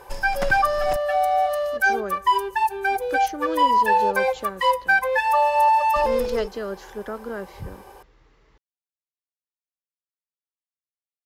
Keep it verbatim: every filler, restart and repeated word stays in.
Джой, почему нельзя делать часто? Нельзя делать флюорографию.